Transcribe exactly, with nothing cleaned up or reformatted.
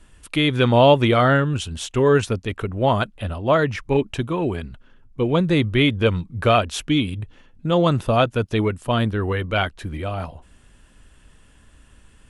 gave them all the arms and stores that they could want and a large boat to go in. But when they bade them Godspeed, no one thought that they would find their way back to the isle.